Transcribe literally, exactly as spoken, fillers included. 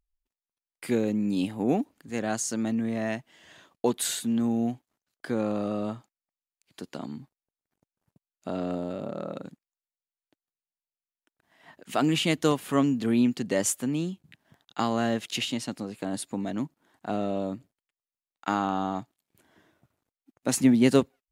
knihu, která se jmenuje Od snu k... Jak to tam? Uh, v angličtině je to From Dream to Destiny, ale v češtině se na to teďka nespomenu. Uh, a vlastně je to